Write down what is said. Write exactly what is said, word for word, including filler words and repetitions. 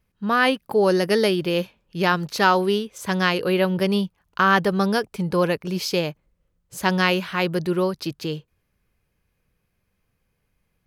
ꯃꯥꯏ ꯀꯣꯜꯂꯒ ꯂꯩꯔꯦ, ꯌꯥꯝ ꯆꯥꯎꯢ, ꯁꯉꯥꯏ ꯑꯣꯏꯔꯝꯒꯅꯤ ꯑꯥꯗ ꯃꯉꯛ ꯊꯤꯟꯗꯣꯔꯛꯂꯤꯁꯦ, ꯁꯉꯥꯏ ꯍꯥꯏꯕꯗꯨꯔꯣ ꯆꯤꯆꯦ?